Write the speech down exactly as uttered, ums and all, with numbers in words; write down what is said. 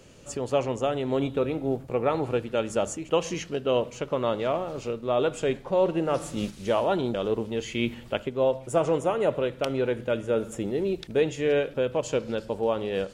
Zarządzania, monitoringu programów rewitalizacji doszliśmy do przekonania, że dla lepszej koordynacji działań, ale również i takiego zarządzania projektami rewitalizacyjnymi będzie potrzebne powołanie